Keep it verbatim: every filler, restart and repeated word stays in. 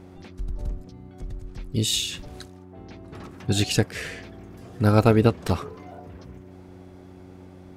よし。無事帰宅。長旅だった。